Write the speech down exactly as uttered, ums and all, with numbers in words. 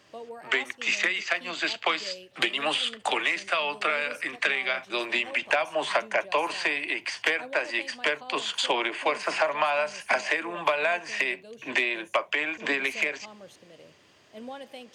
veintiséis años después, venimos con esta otra entrega donde invitamos a catorce expertas y expertos sobre Fuerzas Armadas a hacer un balance del papel del ejército.